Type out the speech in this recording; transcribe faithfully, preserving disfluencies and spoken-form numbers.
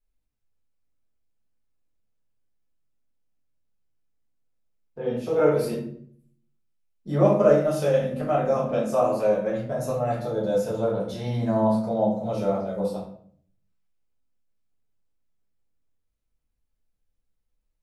Sí, yo creo que sí. Y vos por ahí, no sé, ¿en qué mercados pensás? O sea, ¿venís pensando en esto que te decía yo de los chinos? ¿Cómo, cómo llevas la cosa?